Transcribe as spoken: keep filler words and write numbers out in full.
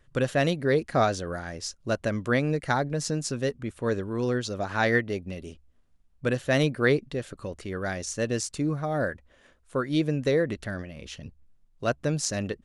But if any great cause arise, let them bring the cognizance of it before the rulers of a higher dignity. But if any great difficulty arise that is too hard for even their determination, let them send it